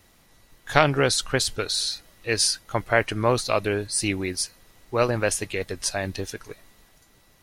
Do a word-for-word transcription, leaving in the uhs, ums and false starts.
Chondrus crispus is, compared to most other seaweeds, well investigated scientifically.